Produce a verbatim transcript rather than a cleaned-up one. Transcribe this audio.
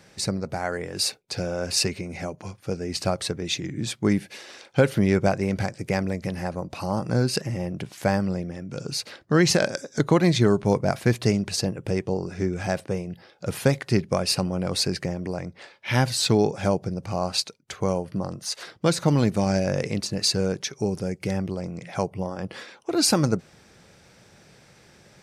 some of the barriers to seeking help for these types of issues. We've heard from you about the impact that gambling can have on partners and family members. Marisa, according to your report, about fifteen percent of people who have been affected by someone else's gambling have sought help in the past twelve months, most commonly via internet search or the gambling helpline. What are some of the